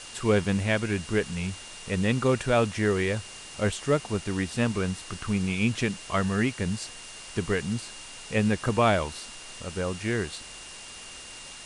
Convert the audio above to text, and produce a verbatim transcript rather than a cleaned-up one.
to have inhabited Brittany and then go to Algeria are struck with the resemblance between the ancient Armoricans, the Britons, and the Kabyles of Algiers.